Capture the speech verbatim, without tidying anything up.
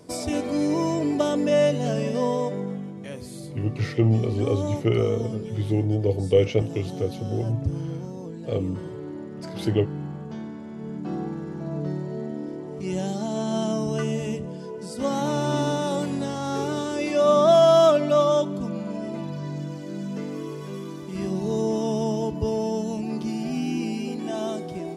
Die wirklich schlimm, also, also die äh, Episoden sind auch in Deutschland größtenteils verboten. Ähm, es gibt hier, glaube ich,